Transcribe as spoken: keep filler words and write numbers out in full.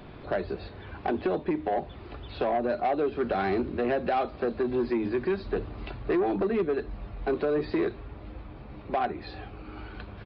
crisis. Until people saw that others were dying, they had doubts that the disease existed. They won't believe it until they see it, bodies.